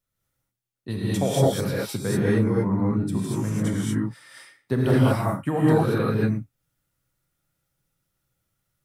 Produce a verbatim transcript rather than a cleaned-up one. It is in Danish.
en torsdag tilbage i november måned to tusind og tyve. Dem, der har gjort det, eller den